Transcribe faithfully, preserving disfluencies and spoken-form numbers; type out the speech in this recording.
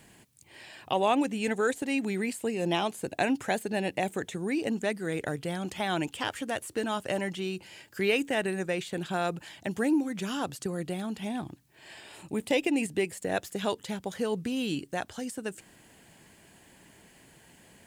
Along with the university, we recently announced an unprecedented effort to reinvigorate our downtown and capture that spin-off energy, create that innovation hub, and bring more jobs to our downtown. We've taken these big steps to help Chapel Hill be that place of the future.